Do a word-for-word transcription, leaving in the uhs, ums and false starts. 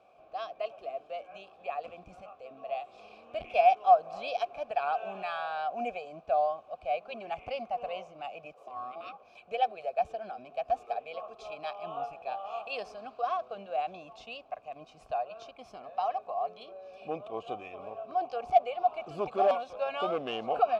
dal club di Viale venti settembre, perché oggi accadrà una, un evento, ok? Quindi una trentatreesima edizione della guida gastronomica Tascabile Cucina e Musica. E io sono qua con due amici, perché amici storici, che sono Paolo Coghi, Montorsi Adelmo, Montorsi Adelmo che tutti Zucchero, conoscono come Memo. come